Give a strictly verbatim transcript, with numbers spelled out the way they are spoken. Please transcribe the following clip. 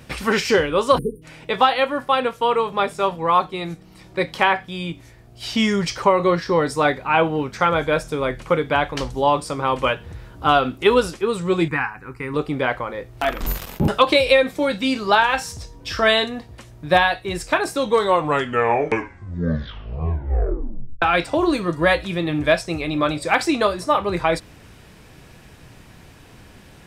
For sure. Those are, if I ever find a photo of myself rocking the khaki huge cargo shorts, like I will try my best to like put it back on the vlog somehow, but um, it was it was really bad, okay, looking back on it. Okay, and for the last trend that is kind of still going on right now, I totally regret even investing any money to, actually no, it's not really high school.